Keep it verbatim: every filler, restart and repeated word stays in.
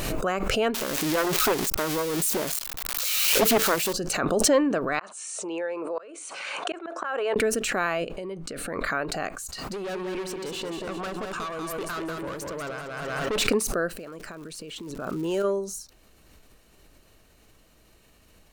Black Panther, The Young Prince by Roland Smith. If you're partial to Templeton, the rat's sneering voice, give MacLeod Andros a try in a different context. The Young Reader's edition of Michael Pollan's The Omnivore's Dilemma, which can spur family conversations about meals,